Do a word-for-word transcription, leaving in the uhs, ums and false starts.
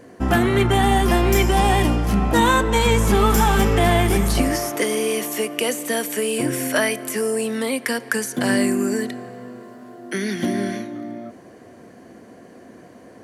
Love me better, love me better, love me so hard that it's you stay. If it gets tough for you, fight till we make up, cause I would. Mm-hmm.